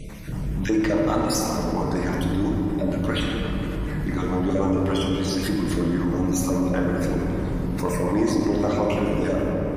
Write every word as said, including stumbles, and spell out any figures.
they can understand what they have to do under pressure. Because when you are under pressure, it's difficult for you to understand everything. For, for me, it's important how clever they are.